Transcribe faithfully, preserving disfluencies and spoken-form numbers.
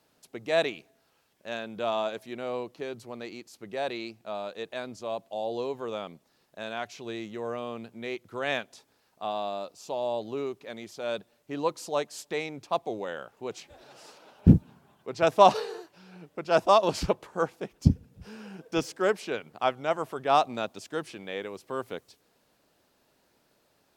spaghetti. And uh, if you know kids, when they eat spaghetti, uh, it ends up all over them. And actually, your own Nate Grant uh, saw Luke, and he said, he looks like stained Tupperware, which, which I thought, which I thought was a perfect description. I've never forgotten that description, Nate. It was perfect.